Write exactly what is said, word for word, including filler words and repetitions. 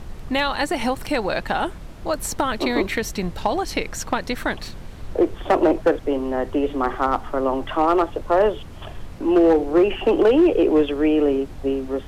Now, as a healthcare worker, what sparked mm-hmm. your interest in politics? Quite different. It's something that's been uh, dear to my heart for a long time, I suppose. More recently, it was really the